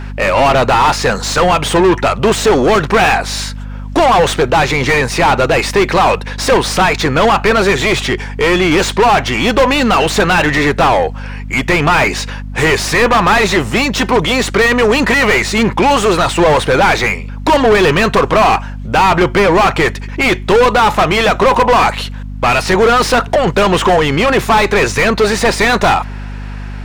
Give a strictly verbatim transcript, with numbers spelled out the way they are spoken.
É hora da ascensão absoluta do seu WordPress. Com a hospedagem gerenciada da Stay Cloud, seu site não apenas existe, ele explode e domina o cenário digital. E tem mais, receba mais de vinte plugins premium incríveis inclusos na sua hospedagem, como o Elementor Pro, W P Rocket e toda a família CrocoBlock. Para segurança, contamos com o Immunify trezentos e sessenta.